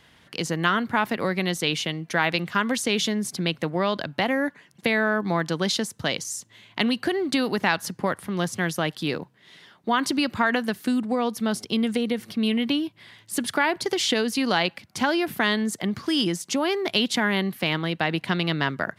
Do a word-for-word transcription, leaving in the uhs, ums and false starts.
is a nonprofit organization driving conversations to make the world a better, fairer, more delicious place. And we couldn't do it without support from listeners like you. Want to be a part of the food world's most innovative community? Subscribe to the shows you like, tell your friends, and please join the H R N family by becoming a member.